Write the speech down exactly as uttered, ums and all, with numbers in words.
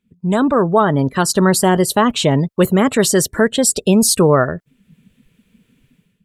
Number one in customer satisfaction with mattresses purchased in-store.